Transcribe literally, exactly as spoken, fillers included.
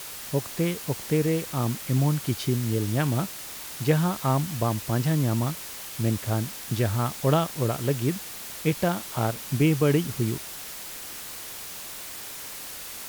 ᱚᱠᱛᱮ ᱚᱠᱛᱮᱨᱮ ᱟᱢ ᱮᱢᱚᱱ ᱠᱤᱪᱷᱤᱢ ᱧᱮᱞ ᱧᱟᱢᱟ ᱡᱟᱦᱟᱸ ᱟᱢ ᱵᱟᱢ ᱯᱟᱸᱡᱟ ᱧᱟᱢᱟ, ᱢᱮᱱᱠᱷᱟᱱ ᱡᱟᱦᱟᱸ ᱚᱲᱟᱜ ᱚᱲᱟᱜ ᱞᱟᱹᱜᱤᱫ ᱮᱴᱟᱜ ᱟᱨ ᱵᱮᱼᱵᱟᱹᱲᱤᱡ ᱦᱩᱭᱩᱜ ᱾